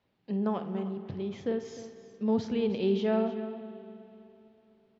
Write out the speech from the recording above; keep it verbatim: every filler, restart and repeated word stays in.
Not many places, mostly in Asia.